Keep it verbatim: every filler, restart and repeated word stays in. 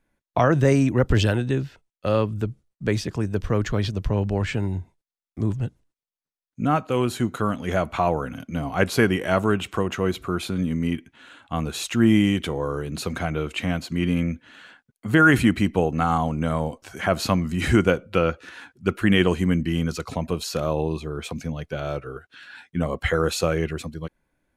are they representative of the basically the pro-choice or the pro-abortion movement? Not those who currently have power in it. No, I'd say the average pro-choice person you meet on the street or in some kind of chance meeting, very few people now know, have some view that the the prenatal human being is a clump of cells or something like that, or, you know, a parasite or something like that.